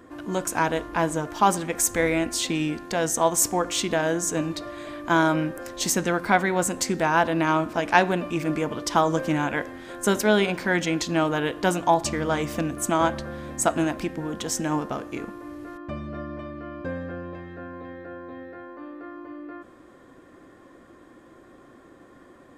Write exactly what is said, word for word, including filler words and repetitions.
looks at it as a positive experience. She does all the sports she does, and um, she said the recovery wasn't too bad, and now like I wouldn't even be able to tell looking at her. So it's really encouraging to know that it doesn't alter your life, and it's not something that people would just know about you.